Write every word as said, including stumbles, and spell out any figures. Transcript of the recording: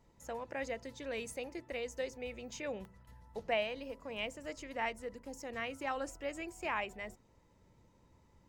ao projeto de lei cento e três barra dois mil e vinte e um. O P L reconhece as atividades educacionais e aulas presenciais, né?